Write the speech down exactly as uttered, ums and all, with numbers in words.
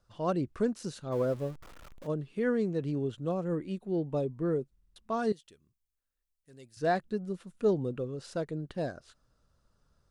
haughty princess, however, on hearing that he was not her equal by birth, despised him, and exacted the fulfillment of a second task.